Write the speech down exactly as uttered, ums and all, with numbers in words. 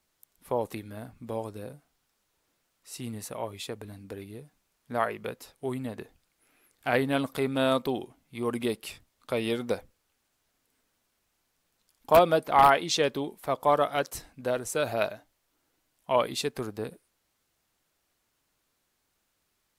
Fotima bog'da sinisi Oysha bilan birga la'ibat o'ynadi. Aynal qimatu, yo'rgak qayerda? Qamat Aishatu faqara'at darsaha. Oysha turdi.